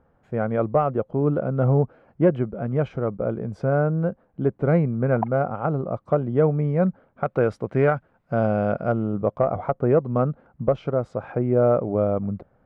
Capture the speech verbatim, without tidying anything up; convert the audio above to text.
يعني البعض يقول أنه يجب أن يشرب الإنسان لترين من الماء على الأقل يوميا حتى يستطيع البقاء أو حتى يضمن بشرة صحية ومنتعشة.